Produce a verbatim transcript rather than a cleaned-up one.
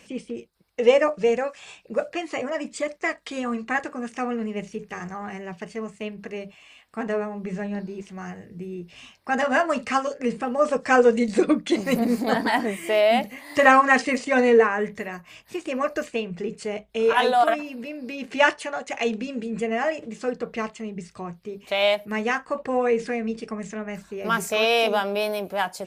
Sì, sì, vero, vero. Gu- Pensa, è una ricetta che ho imparato quando stavo all'università, no? E la facevo sempre quando avevamo bisogno di, insomma, di... quando avevamo il, calo- il famoso caldo di zuccheri, no? Sì. Tra una sessione e l'altra. Sì, sì, è molto semplice. E ai Allora, tuoi bimbi piacciono, cioè ai bimbi in generale di solito piacciono i biscotti. sì. Ma Jacopo e i suoi amici come sono messi ai Ma sì, ai biscotti? bambini piace